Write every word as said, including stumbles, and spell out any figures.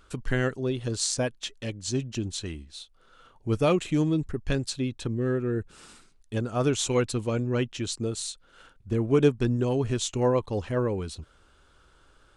apparently has such exigencies. Without human propensity to murder and other sorts of unrighteousness, there would have been no historical heroism.